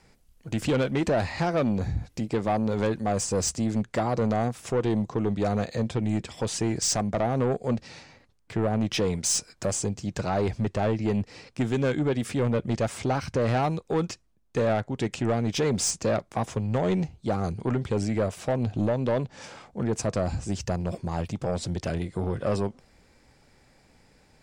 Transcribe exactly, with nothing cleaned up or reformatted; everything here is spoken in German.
Die vierhundert Meter Herren, die gewann Weltmeister Stephen Gardiner vor dem Kolumbianer Anthony José Zambrano und Kirani James. Das sind die drei Medaillengewinner über die vierhundert Meter flach der Herren. Und der gute Kirani James, der war vor neun Jahren Olympiasieger von London und jetzt hat er sich dann nochmal die Bronzemedaille geholt. Also